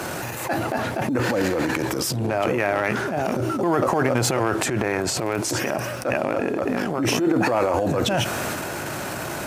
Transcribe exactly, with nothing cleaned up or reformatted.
Nobody's going to get this. No, yeah, right. Uh, we're recording this over two days, so it's, yeah. yeah, it, it, we should have brought a whole bunch of